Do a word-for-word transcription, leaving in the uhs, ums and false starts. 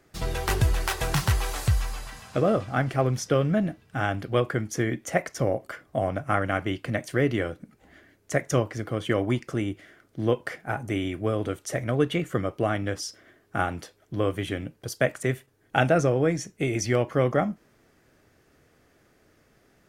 Hello, I'm Callum Stoneman and welcome to Tech Talk on R N I V Connect Radio. Tech Talk is of course your weekly look at the world of technology from a blindness and low vision perspective. And as always, it is your programme.